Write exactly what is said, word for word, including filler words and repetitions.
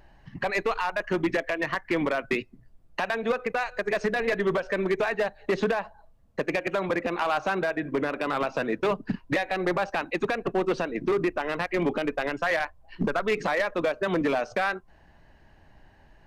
Kan itu ada kebijakannya hakim berarti. Kadang juga kita ketika sidang ya dibebaskan begitu aja. Ya sudah, ketika kita memberikan alasan dan dibenarkan alasan itu, dia akan bebaskan. Itu kan keputusan itu di tangan hakim, bukan di tangan saya. Tetapi saya tugasnya menjelaskan